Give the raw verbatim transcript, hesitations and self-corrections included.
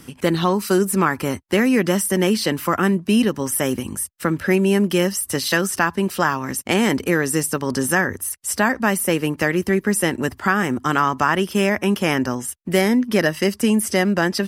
than Whole Foods Market. They're your destination for unbeatable savings. From premium gifts to show-stopping flowers and irresistible desserts. Start by saving thirty-three percent with Prime on all body care and candles. Then get a fifteen stem bunch of